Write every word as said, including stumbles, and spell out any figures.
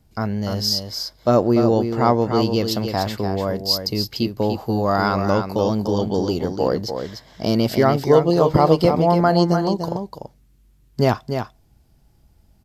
on this, but we will probably give some cash rewards to people who are on local and global leaderboards. And if you're on global, you'll probably get more money than local. Yeah, yeah.